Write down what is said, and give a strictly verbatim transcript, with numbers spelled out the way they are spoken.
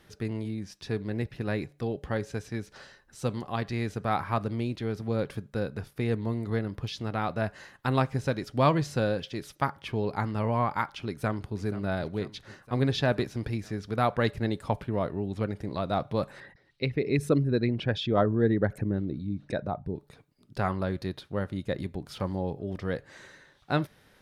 It's been used to manipulate thought processes, some ideas about how the media has worked with the, the fear-mongering and pushing that out there. And like I said, it's well-researched, it's factual, and there are actual examples in there, which I'm going to share bits and pieces without breaking any copyright rules or anything like that. But if it is something that interests you, I really recommend that you get that book downloaded wherever you get your books from or order it. Um,